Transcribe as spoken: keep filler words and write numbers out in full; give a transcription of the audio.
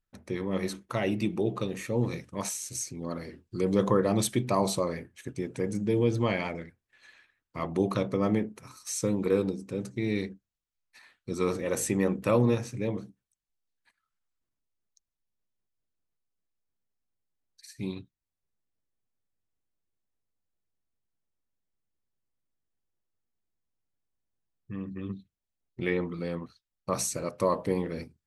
Teve uma vez que eu caí de boca no chão, velho. Nossa senhora, velho. Lembro de acordar no hospital só, velho. Acho que eu tinha até dei uma desmaiada, velho. A boca pela met- sangrando, de tanto que era cimentão, né? Você lembra? Sim. Uhum. Lembro, lembro. Nossa, era top, hein, velho?